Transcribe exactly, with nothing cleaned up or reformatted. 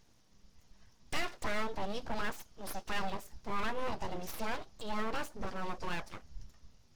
Actúa en películas, musicales, programas de televisión y obras de radioteatro.